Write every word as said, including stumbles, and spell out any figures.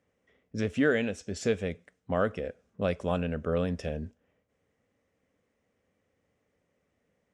is if you're in a specific market like London or Burlington,